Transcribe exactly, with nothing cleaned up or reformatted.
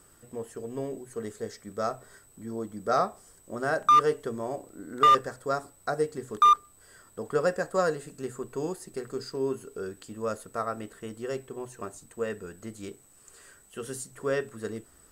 sur nom ou sur les flèches du bas, du haut et du bas, on a directement le répertoire avec les photos. Donc le répertoire avec les photos, c'est quelque chose euh, qui doit se paramétrer directement sur un site web dédié. Sur ce site web, vous allez